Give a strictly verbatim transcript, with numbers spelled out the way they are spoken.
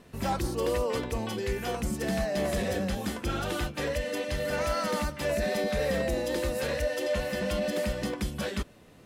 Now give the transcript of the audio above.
Saxo tombé dans le ciel. C'est pour planter, planter, c'est